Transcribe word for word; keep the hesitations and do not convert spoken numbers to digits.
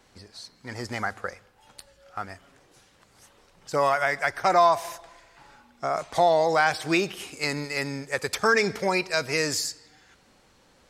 Jesus. In his name I pray. Amen. So I, I cut off uh, Paul last week in, in at the turning point of his